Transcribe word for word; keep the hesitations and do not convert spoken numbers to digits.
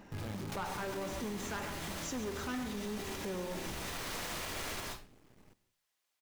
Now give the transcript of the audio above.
but I was inside. 是 you can't really feel